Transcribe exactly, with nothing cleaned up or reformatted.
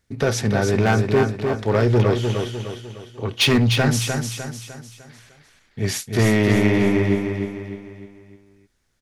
en adelante, por ahí de los ochentas, este,